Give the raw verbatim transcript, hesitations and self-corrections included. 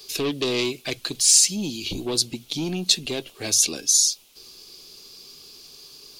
Third day, I could see he was beginning to get restless.